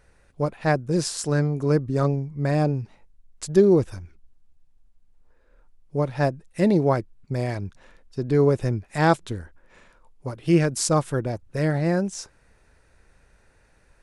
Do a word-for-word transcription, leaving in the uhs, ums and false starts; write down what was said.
What had this slim, glib young man to do with him? What had any white man to do with him after what he had suffered at their hands?